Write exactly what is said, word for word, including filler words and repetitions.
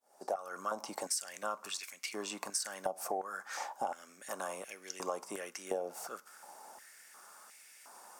a dollar a month you can sign up. There's different tiers you can sign up for, um, and I, I really like the idea of, of